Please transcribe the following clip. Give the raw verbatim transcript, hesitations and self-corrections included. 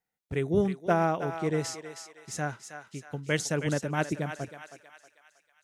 pregunta o quieres quizás que converse alguna temática en particular.